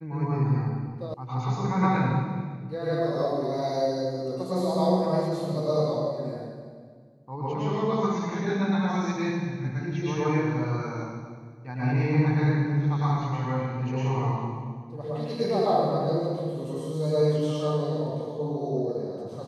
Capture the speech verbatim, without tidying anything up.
المهم على خاصة المدني. جامد أوي يعني التخصص أنا عمري ما عايز أدخل مجال عمري يعني. هو الشغل برضه بس الفكرة إن أنا عاوز إيه مكان فيه شوية آه، يعني إيه مكان يكون فيه تخصص شوية في الشغل على طول. طب احكي لي كده على مجال التخصص زي الشغل أو تخرج